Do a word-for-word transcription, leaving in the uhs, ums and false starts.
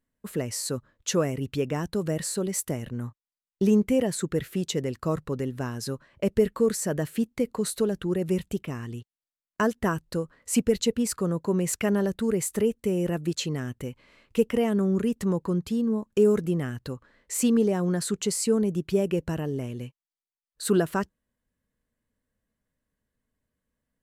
flesso, cioè ripiegato verso l'esterno. L'intera superficie del corpo del vaso è percorsa da fitte costolature verticali. Al tatto si percepiscono come scanalature strette e ravvicinate, che creano un ritmo continuo e ordinato, simile a una successione di pieghe parallele. Sulla faccia